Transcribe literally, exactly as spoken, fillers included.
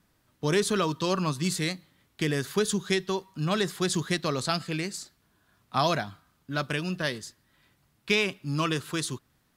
Por eso el autor nos dice que les fue sujeto, no les fue sujeto a los ángeles. Ahora, la pregunta es, ¿qué no les fue sujeto?